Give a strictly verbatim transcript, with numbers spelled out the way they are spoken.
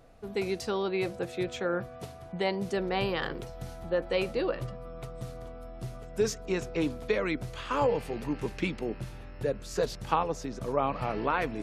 the utility of the future, then demand that they do it. This is a very powerful group of people that sets policies around our livelihood.